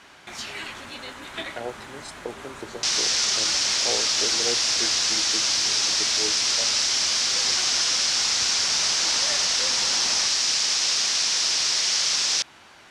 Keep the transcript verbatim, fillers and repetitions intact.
The alchemist opened the vessel, and all the lead retreated into the boy's mouth.